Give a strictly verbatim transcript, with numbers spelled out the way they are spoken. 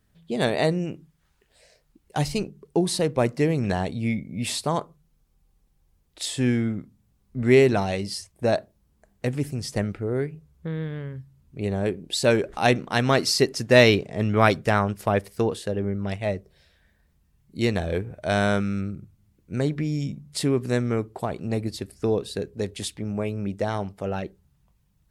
You know, and I think also by doing that, you, you start to realize that everything's temporary. Mm. You know, so I I might sit today and write down five thoughts that are in my head. You know, um, maybe two of them are quite negative thoughts that they've just been weighing me down for like